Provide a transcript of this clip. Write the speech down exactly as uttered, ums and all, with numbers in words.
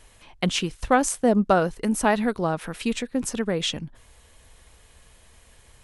and she thrust them both inside her glove for future consideration.